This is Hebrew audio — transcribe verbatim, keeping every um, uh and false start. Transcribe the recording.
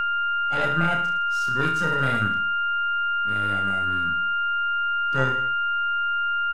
על אדמת סוויצרלנד. מי היה מאמין? טוב,